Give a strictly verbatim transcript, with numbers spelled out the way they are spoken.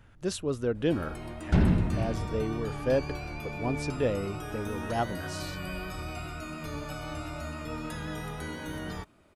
This was their dinner, and as they were fed but once a day, they were ravenous.